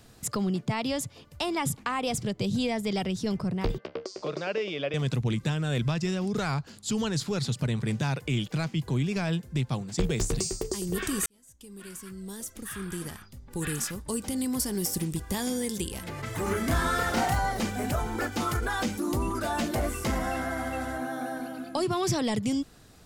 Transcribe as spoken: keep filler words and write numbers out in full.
comunitarios en las áreas protegidas de la región Cornare. Cornare y el área metropolitana del Valle de Aburrá suman esfuerzos para enfrentar el tráfico ilegal de fauna silvestre. Hay noticias que merecen más profundidad. Por eso, hoy tenemos a nuestro invitado del día. Cornare, el hombre por naturaleza. Hoy vamos a hablar de un